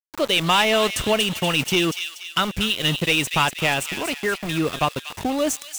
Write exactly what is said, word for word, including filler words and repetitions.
Cinco de Mayo twenty twenty-two. I'm Pete, and in today's podcast, we want to hear from you about the coolest